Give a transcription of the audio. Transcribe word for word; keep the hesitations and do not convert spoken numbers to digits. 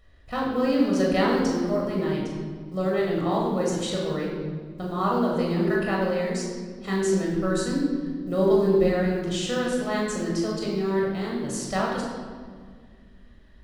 Count William was a gallant and courtly knight, learned in all the ways of chivalry, the model of the younger cavaliers, handsome in person, noble in bearing, the surest lance in the tilting yard, and the stoutest